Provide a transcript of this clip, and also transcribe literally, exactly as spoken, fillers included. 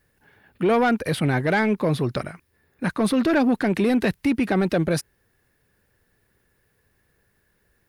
Globant es una gran consultora. Las consultoras buscan clientes típicamente empresariales